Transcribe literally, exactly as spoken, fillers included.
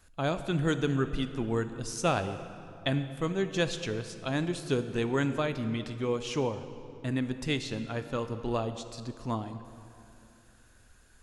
I often heard them repeat the word asai, and from their gestures I understood they were inviting me to go ashore, an invitation I felt obliged to decline.